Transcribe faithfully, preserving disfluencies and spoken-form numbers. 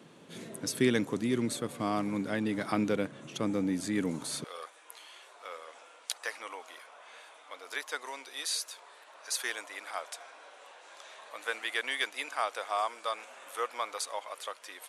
Es fehlen Kodierungsverfahren und einige andere Standardisierungstechnologien. Und der dritte Grund ist, es fehlen die Inhalte. Und wenn wir genügend Inhalte haben, dann wird man das auch attraktiv